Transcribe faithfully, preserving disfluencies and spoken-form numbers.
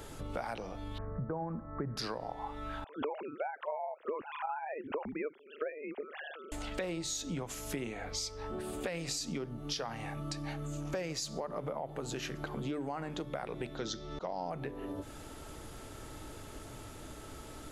battle. Don't withdraw. Don't back off. Don't hide. Don't be afraid. Face your fears. Face your giant. Face whatever opposition comes. You run into battle because God